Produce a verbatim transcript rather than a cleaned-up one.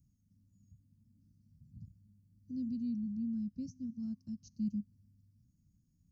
набери любимая песня влад а четыре